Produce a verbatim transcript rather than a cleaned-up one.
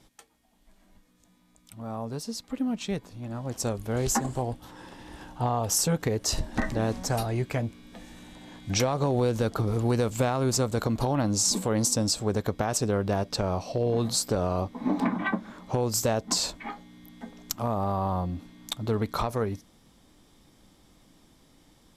Well, this is pretty much it. You know, it's a very simple uh, circuit that uh, you can juggle with the with the values of the components. For instance, with the capacitor that uh, holds the holds that um, the recovery